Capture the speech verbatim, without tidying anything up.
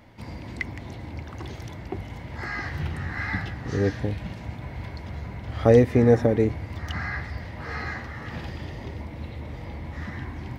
देखो हाई फीन है सारी।